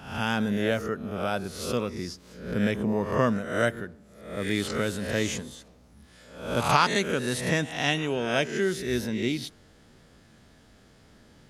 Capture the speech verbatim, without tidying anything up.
time and the effort and provide the facilities to make a more permanent record of these presentations. The topic of this tenth annual lectures is indeed